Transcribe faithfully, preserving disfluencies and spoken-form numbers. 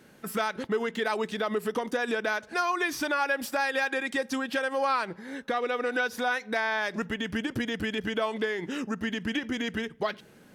That me wicked and wicked and me fi come tell you that. Now listen all them style I dedicate to each and every one. Cause we love no nuts like that. Rippy dippy dippy dippy dippy dong ding. Rippy dippy dippy dippy. Watch.